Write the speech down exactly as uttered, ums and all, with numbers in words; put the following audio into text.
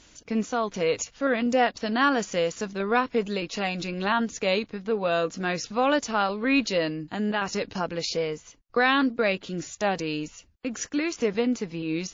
Consult it for in-depth analysis of the rapidly changing landscape of the world's most volatile region, and that it publishes groundbreaking studies, exclusive interviews,